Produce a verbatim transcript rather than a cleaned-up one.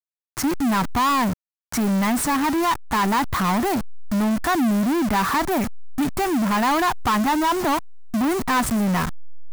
ᱪᱮᱫ ᱱᱟᱯᱟᱭ! ᱪᱮᱱᱱᱟᱭ ᱥᱟᱦᱟᱨ ᱨᱮᱭᱟᱜ ᱛᱟᱞᱟ ᱴᱷᱟᱶ ᱨᱮ ᱱᱚᱝᱠᱟᱱ ᱱᱤᱨᱟᱹᱭ ᱰᱟᱦᱟᱨ ᱨᱮ ᱢᱤᱫᱴᱟᱝ ᱵᱷᱟᱲᱟ ᱚᱲᱟᱜ ᱯᱟᱸᱡᱟ ᱧᱟᱢ ᱫᱚ ᱵᱟᱹᱧ ᱟᱸᱥ ᱞᱮᱱᱟ ᱾